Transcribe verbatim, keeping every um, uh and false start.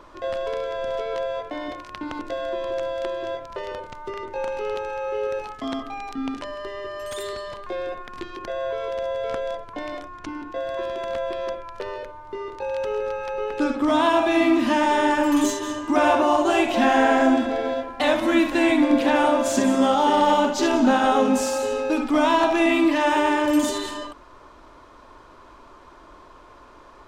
The grabbing hands grab all they can. Everything counts in large amounts. The grabbing hands